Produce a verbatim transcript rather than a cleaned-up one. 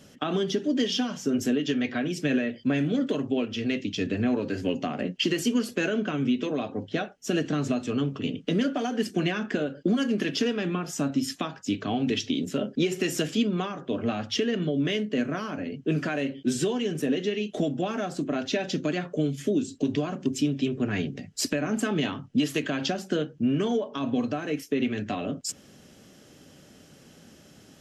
Am început deja să înțelegem mecanismele mai multor boli genetice de neurodezvoltare și desigur sperăm ca în viitorul apropiat să le translaționăm clinic. Emil Palade spunea că una dintre cele mai mari satisfacții ca om de știință este să fii martor la acele momente rare în care zorii înțelegerii coboară asupra ceea ce părea confuz cu doar puțin timp înainte. Speranța mea este că această nouă abordare experimentală